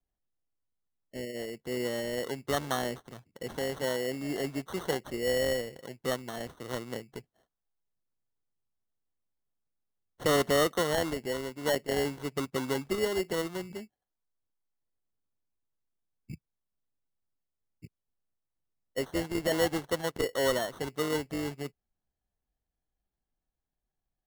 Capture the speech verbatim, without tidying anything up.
eh, que un plan maestro. Ese es el, el Dixie se pide un plan maestro realmente. Sobre todo con él, que ya que es el pervertido literalmente. Es que explicarle es como que, hola, ser pervertido es